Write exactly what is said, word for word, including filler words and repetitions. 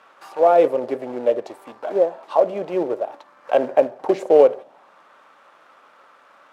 thrive on giving you negative feedback. Yeah. How do you deal with that and, and push forward